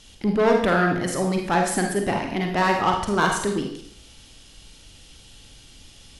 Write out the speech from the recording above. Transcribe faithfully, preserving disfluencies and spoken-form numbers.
And Bull Durham is only five cents a bag, and a bag ought to last a week.